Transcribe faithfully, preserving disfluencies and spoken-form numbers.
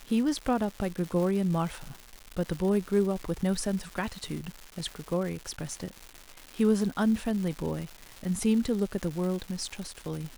He was brought up by Grigori and Marfa, but the boy grew up with no sense of gratitude, as Grigori expressed it. He was an unfriendly boy, and seemed to look at the world mistrustfully.